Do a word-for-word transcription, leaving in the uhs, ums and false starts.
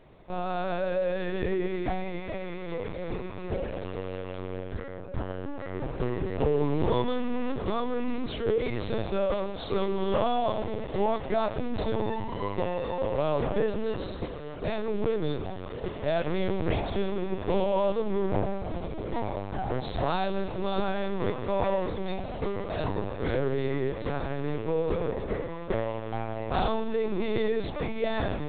Woman, common traces of some long forgotten tomb, while business and women had me reaching for the moon. The silent mind recalls me as a very tiny boy, pounding his piano